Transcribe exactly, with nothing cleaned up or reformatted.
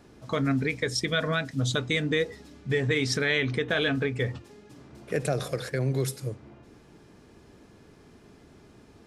Con Enrique Zimmerman, que nos atiende desde Israel. ¿Qué tal, Enrique? ¿Qué tal, Jorge? Un gusto.